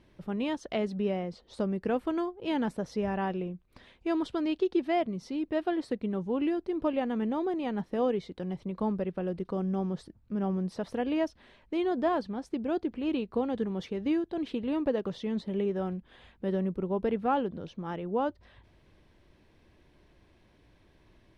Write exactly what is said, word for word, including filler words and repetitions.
Ραδιοφωνίας ες μπι ες. Στο μικρόφωνο η Αναστασία Ράλη. Η Ομοσπονδιακή Κυβέρνηση υπέβαλε στο Κοινοβούλιο την πολυαναμενόμενη αναθεώρηση των εθνικών περιβαλλοντικών νόμων της Αυστραλίας, δίνοντάς μας την πρώτη πλήρη εικόνα του νομοσχεδίου των χίλια πεντακόσιων σελίδων, με τον Υπουργό Περιβάλλοντος Μάρι Watt